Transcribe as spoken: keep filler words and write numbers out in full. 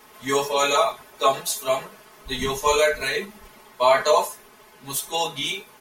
Eufaula comes from the Eufaula tribe, part of Muskogee